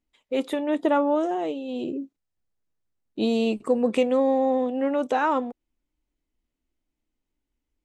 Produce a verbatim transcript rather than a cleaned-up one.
hecho en nuestra boda y, y como que no, no notábamos.